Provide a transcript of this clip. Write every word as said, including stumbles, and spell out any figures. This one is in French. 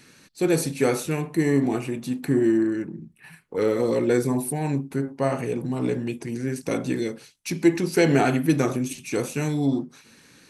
Ce sont des situations que moi je dis que euh, les enfants ne peuvent pas réellement les maîtriser. C'est-à-dire, tu peux tout faire, mais arriver dans une situation où